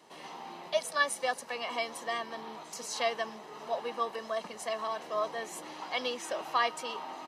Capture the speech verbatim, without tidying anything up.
It's nice to be able to bring it home to them and to show them what we've all been working so hard for. There's only sort of five, te